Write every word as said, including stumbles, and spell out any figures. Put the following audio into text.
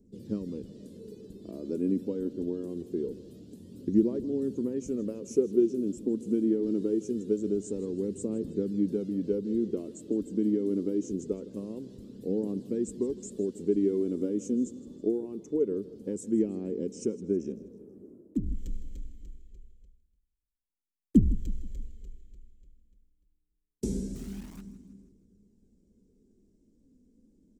helmet uh, that any player can wear on the field. If you'd like more information about Schutt Vision and sports video innovations, visit us at our website, w w w dot sports video innovations dot com, or on Facebook, Sports Video Innovations, or on Twitter, S V I at Schutt Vision.